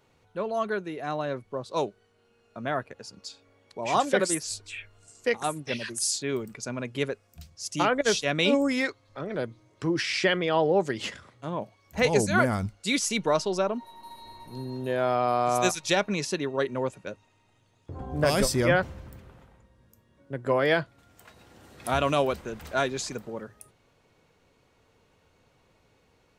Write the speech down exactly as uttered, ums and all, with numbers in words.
No longer the ally of Brussels. Oh, America isn't. Well, I'm gonna be. Fix I'm gonna be sued because I'm gonna give it Steve I'm gonna Buscemi. Boo you. I'm gonna boo Buscemi all over you. Oh, hey, oh, is there? Man. A, do you see Brussels, Adam? No. There's a Japanese city right north of it. Nagoya? Oh, I see him. Nagoya? I don't know what the... I just see the border.